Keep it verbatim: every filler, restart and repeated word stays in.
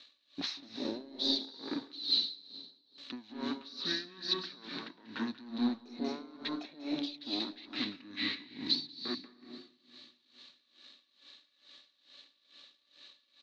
From all sides, the vaccines kept under the required cold storage conditions at